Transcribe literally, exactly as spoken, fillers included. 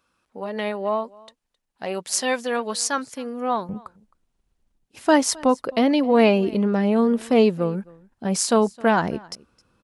When I walked, I observed there was something wrong. If I spoke any way in my own favor, I saw pride.